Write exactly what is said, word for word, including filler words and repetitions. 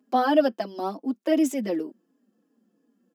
Parvathamma ಉತ್ತರಿಸಿದಳು.